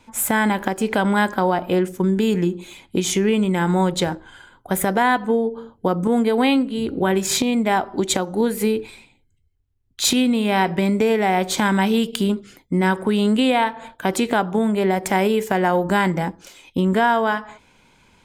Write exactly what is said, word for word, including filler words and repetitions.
sana katika mwaka wa elfu mbili ishirini na moja kwa sababu wabunge wengi walishinda uchaguzi chini ya bendera ya chama hiki na kuingia katika bunge la taifa la Uganda, ingawa